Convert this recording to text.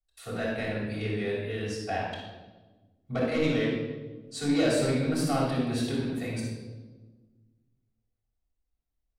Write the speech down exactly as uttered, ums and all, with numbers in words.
for that kind of behavior is bad. But anyway, so yeah, so you're gonna start doing the stupid things.